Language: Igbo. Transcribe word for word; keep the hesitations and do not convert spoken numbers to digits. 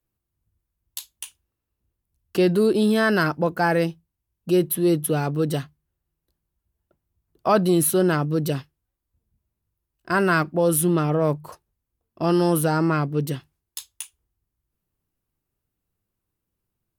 Kedu ihe a na-akpọkarị Getụwetu Abuja? Ọ dị nso n'Abuja. A na-akpọ Zuma Rock ọnụ ụzọ ámá Abuja.